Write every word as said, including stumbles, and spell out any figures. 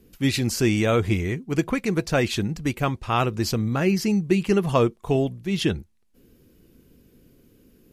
Vision C E O here with a quick invitation to become part of this amazing beacon of hope called Vision.